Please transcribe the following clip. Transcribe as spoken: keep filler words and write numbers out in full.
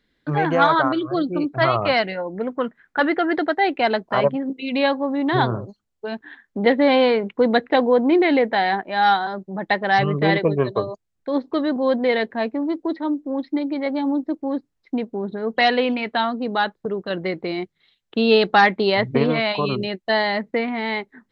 Media का हाँ काम है बिल्कुल, कि तुम सही हाँ। कह रहे हो, बिल्कुल। कभी कभी तो पता है क्या लगता है अरे। कि मीडिया को भी ना, हम्म। जैसे कोई बच्चा गोद नहीं ले लेता है या भटक रहा है हम्म, बेचारे को, बिल्कुल बिल्कुल। चलो तो उसको भी गोद ले रखा है, क्योंकि कुछ हम पूछने की जगह हम उससे कुछ नहीं पूछ रहे, वो पहले ही नेताओं की बात शुरू कर देते हैं कि ये पार्टी ऐसी है, ये बिल्कुल। नेता ऐसे हैं।